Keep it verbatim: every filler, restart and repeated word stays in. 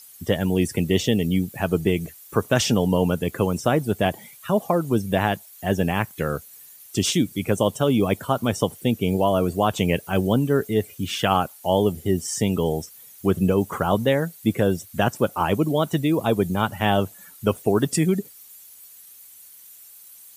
to Emily's condition, and you have a big professional moment that coincides with that. How hard was that as an actor to shoot? Because I'll tell you, I caught myself thinking while I was watching it, I wonder if he shot all of his singles with no crowd there, because that's what I would want to do. I would not have the fortitude.